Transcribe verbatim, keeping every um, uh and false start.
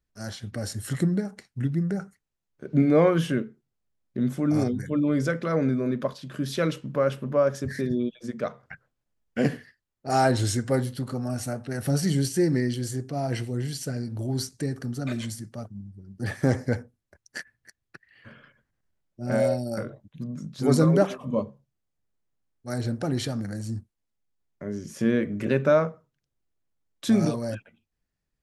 Ah, je sais pas, c'est Fluckenberg? Blumenberg? Non, monsieur. Il me faut le nom. Ah, Il me faut merde. le nom exact. Là, on est dans des parties cruciales. Je peux pas, je peux pas accepter les, les écarts. Ah, je sais pas du tout comment ça s'appelle. Enfin, si, je sais, mais je sais pas. Je vois juste sa grosse tête comme ça, mais je sais pas comment ça s'appelle. Euh, Euh, tu donnes ta Rosenberg? revanche ou pas? Ouais, j'aime pas les chats, mais vas-y. Vas-y, c'est Greta Ah Thunberg. ouais.